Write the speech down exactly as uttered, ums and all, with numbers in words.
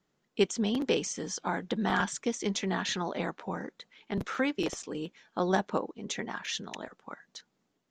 Its main bases are Damascus International Airport and previously Aleppo International Airport.